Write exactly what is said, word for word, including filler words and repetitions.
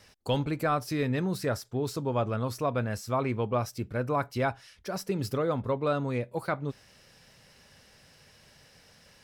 Komplikácie nemusia spôsobovať len oslabené svaly v oblasti predlaktia, častým zdrojom problému je ochabnutie